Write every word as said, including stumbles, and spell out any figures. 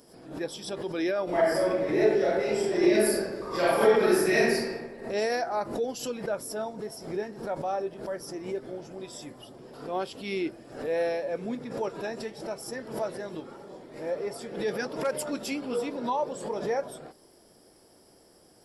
Assis Chateaubriand, o Marcelo Pereira, já tem experiência, já foi presidente, é a consolidação desse grande trabalho de parceria com os municípios. Então acho que é, é muito importante a gente estar sempre fazendo é, esse tipo de evento para discutir, inclusive, novos projetos